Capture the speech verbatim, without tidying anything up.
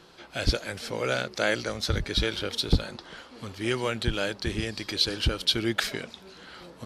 Also ein voller Teil unserer Gesellschaft zu sein. Und wir wollen die Leute hier in die Gesellschaft zurückführen.